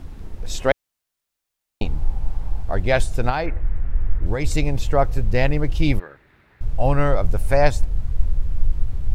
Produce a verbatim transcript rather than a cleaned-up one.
Straight. Our guest tonight, racing instructor Danny McKeever, owner of the Fast